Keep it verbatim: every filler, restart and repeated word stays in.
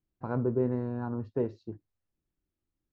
farebbe bene a noi stessi.